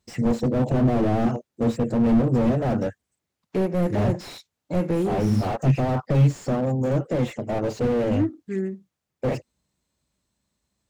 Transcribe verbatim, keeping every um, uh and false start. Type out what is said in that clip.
Se você não trabalhar, você também não ganha nada, É né? verdade. É bem Aí isso. bate aquela tensão grotesca para você. Uhum.